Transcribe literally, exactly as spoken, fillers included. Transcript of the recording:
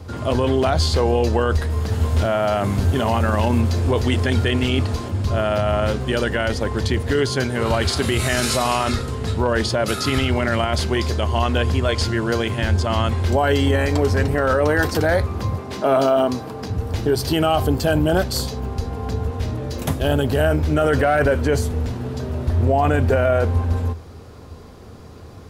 A little less, so we'll work, um, you know, on our own, what we think they need. Uh, the other guys like Retief Goosen, who likes to be hands-on. Rory Sabatini, winner last week at the Honda, he likes to be really hands-on. Wai Yang was in here earlier today. Um, he was teeing off in ten minutes. And again, another guy that just wanted uh,